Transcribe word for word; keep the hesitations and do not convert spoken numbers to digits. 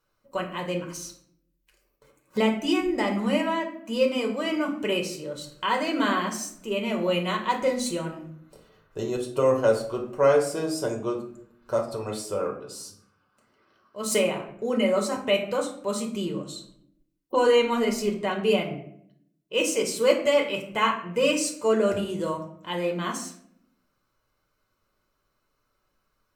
con además. La tienda nueva tiene buenos precios. Además, tiene buena atención. The new store has good prices and good customer service. O sea, une dos aspectos positivos. Podemos decir también, ese suéter está descolorido. Además,